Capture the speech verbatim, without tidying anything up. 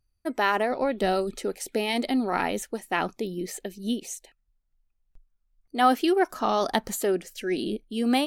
the batter or dough to expand and rise without the use of yeast. Now, if you recall episode three, you may